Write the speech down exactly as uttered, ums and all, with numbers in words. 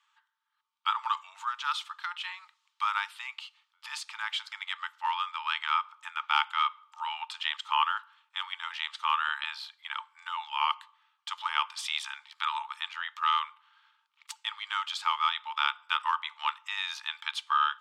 I don't want to over-adjust for coaching, but I think this connection is going to give McFarland the leg up in the backup role to James Conner, and we know James Conner is, you know, no lock to play out the season. He's been a little bit injury-prone, and we know just how valuable that, that R B one is in Pittsburgh.